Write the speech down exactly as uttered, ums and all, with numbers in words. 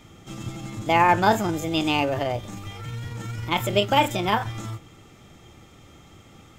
there are Muslims in the neighborhood? That's a big question, no?